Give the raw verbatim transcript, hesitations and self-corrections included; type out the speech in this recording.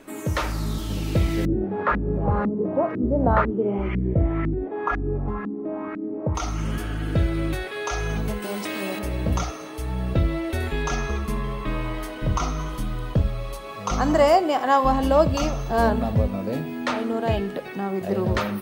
이게 나비 들어가지. ಅಂದ್ರೆ ನಾವು ಅಲ್ಲಿ ಹೋಗಿ ಐನೂರ ಎಂಟು ನಾವಿದ್ರು